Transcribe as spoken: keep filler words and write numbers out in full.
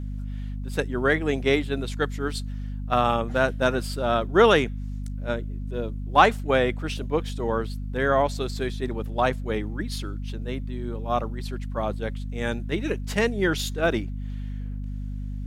Just that you're regularly engaged in the Scriptures. Uh, that that is uh, really uh, the Lifeway Christian bookstores. They're also associated with Lifeway Research, and they do a lot of research projects. And they did a ten-year study